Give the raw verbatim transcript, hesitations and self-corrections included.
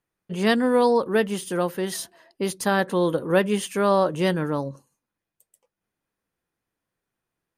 The General Register Office is titled Registrar General.